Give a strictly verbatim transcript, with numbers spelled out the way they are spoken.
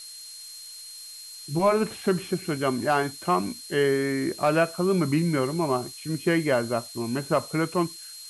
Bu arada kısa bir şey söyleyeceğim. Yani tam e, alakalı mı bilmiyorum ama şimdi şey geldi aklıma. Mesela Platon